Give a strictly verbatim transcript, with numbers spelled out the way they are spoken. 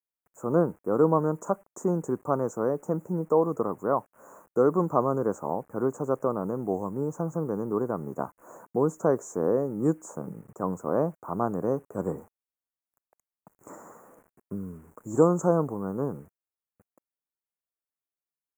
저는 여름하면 탁 트인 들판에서의 캠핑이 떠오르더라고요. 넓은 밤하늘에서 별을 찾아 떠나는 모험이 상상되는 노래랍니다. 몬스타엑스의 뉴튼, 경서의 밤하늘의 별을. 음, 이런 사연 보면은